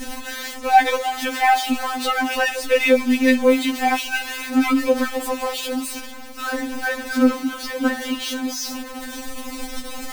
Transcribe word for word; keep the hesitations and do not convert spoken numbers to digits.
Flag a bunch of cash and launch our latest video. We get way too passionate and I'm going for questions. I'm going to